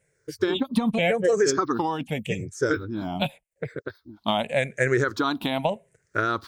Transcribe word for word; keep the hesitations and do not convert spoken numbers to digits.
Don't, don't blow his cover. Forward thinking. So, yeah. All right. And, and we have John Campbell, uh,